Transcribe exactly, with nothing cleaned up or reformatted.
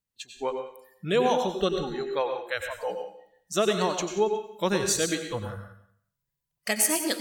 Trung Quốc. Nếu họ không tuân thủ yêu cầu của kẻ phạm tội, gia đình họ Trung Quốc có thể sẽ bị tổn hại. Cảnh sát nhận